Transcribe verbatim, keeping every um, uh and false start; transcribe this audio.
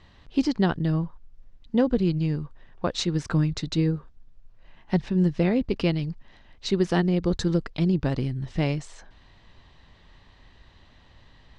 He did not know, nobody knew, what she was going to do, and from the very beginning she was unable to look anybody in the face.